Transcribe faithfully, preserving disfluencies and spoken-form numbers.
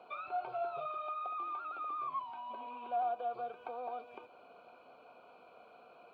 இல்லாதவர் போல்